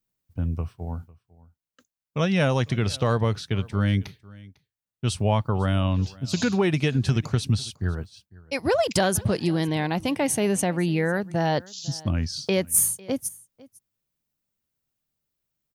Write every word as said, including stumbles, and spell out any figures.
been before. But yeah, I like to go to Starbucks, get a drink, just walk around. It's a good way to get into the Christmas spirit. It really does put you in there, and I think I say this every year that it's nice. It's it's